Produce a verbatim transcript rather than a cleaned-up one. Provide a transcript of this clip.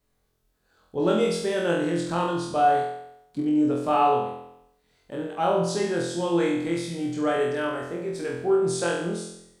Well, let me expand on his comments by giving you the following. And I will say this slowly in case you need to write it down. I think it's an important sentence